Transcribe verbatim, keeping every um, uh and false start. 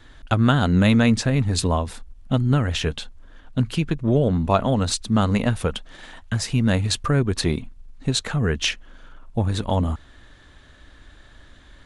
A man may maintain his love, and nourish it, and keep it warm by honest manly effort, as he may his probity, his courage, or his honour.